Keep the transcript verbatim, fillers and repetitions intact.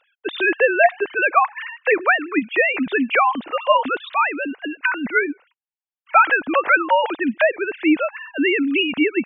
Susan left the synagogue. They went with James and John to the home of Simon and Andrew. Anna's mother-in-law was in bed with a fever, and they immediately